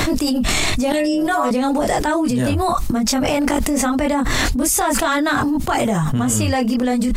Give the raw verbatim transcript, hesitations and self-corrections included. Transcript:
penting. Jangan ignore, jangan buat tak tahu je. Yeah. Tengok macam Anne kata sampai dah besar sekarang, anak empat dah, masih hmm. lagi berlanjut.